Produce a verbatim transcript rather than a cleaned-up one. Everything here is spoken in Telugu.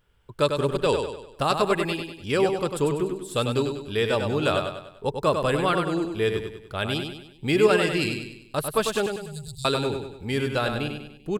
ఒక్క కృపతో తాకబడిని ఏ ఒక్క చోటు, సందు లేదా మూల ఒక్క పరిమాణము లేదు, కానీ మీరు అనేది అస్పష్టం కాలము మీరు దాన్ని పూర్తి